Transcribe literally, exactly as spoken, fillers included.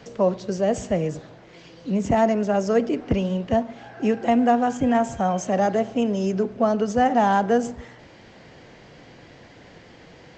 Esporte José César. Iniciaremos às oito e trinta e o termo da vacinação será definido quando zeradas